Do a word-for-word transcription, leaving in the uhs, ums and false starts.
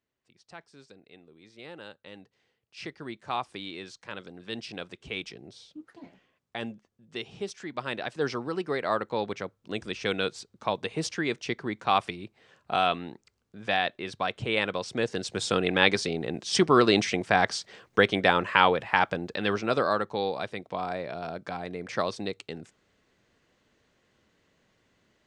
Northeast Texas and in Louisiana, and chicory coffee is kind of an invention of the Cajuns. Okay. And the history behind it, there's a really great article, which I'll link in the show notes, called The History of Chicory Coffee, um, that is by Kay Annabelle Smith in Smithsonian Magazine, and super really interesting facts breaking down how it happened. And there was another article, I think, by a guy named Charles Nick in